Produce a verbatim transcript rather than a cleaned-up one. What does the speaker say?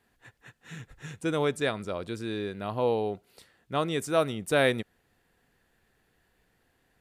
真的会这样子哦，就是然后然后你也知道你在